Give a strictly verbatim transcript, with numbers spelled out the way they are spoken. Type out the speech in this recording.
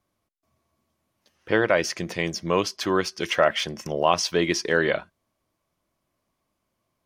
Paradise contains most tourist attractions in the Las Vegas area.